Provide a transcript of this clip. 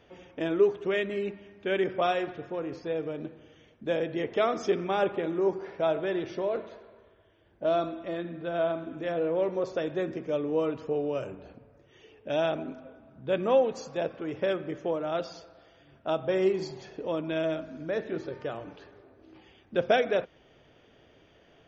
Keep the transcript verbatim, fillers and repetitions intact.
in Luke twenty, thirty-five to forty-seven. The, the accounts in Mark and Luke are very short, um, and um, they are almost identical word for word. Um, the notes that we have before us are based on uh, Matthew's account. The fact that